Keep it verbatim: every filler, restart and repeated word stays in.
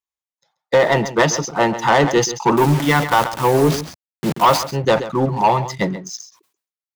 Er entwässert einen Teil des Columbia-Plateaus im Osten der Blue Mountains.